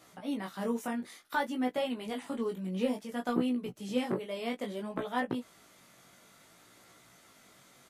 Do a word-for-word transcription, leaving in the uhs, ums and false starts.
وأربعين خروفا قادمتين من الحدود من جهة تطاوين باتجاه ولايات الجنوب الغربي